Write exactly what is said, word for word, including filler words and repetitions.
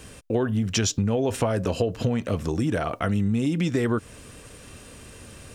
or you've just nullified the whole point of the lead out. I mean, maybe they were